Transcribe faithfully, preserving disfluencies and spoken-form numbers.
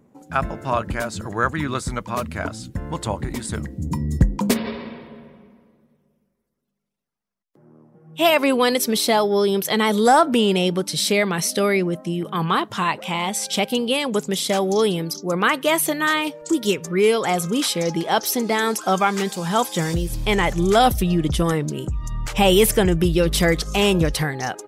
Apple Podcasts, or wherever you listen to podcasts. We'll talk at you soon. Hey everyone, it's Michelle Williams, and I love being able to share my story with you on my podcast, Checking In with Michelle Williams, where my guests and I, we get real as we share the ups and downs of our mental health journeys, and I'd love for you to join me. Hey, it's going to be your church and your turn up.